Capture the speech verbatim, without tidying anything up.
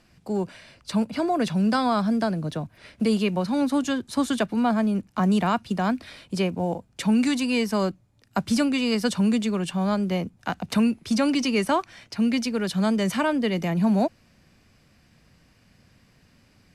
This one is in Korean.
정, 혐오를 정당화한다는 거죠. 근데 이게 뭐 성소수 소수자뿐만 아니, 아니라 비단 이제 뭐 정규직에서 아 비정규직에서 정규직으로 전환된 아 정, 비정규직에서 정규직으로 전환된 사람들에 대한 혐오.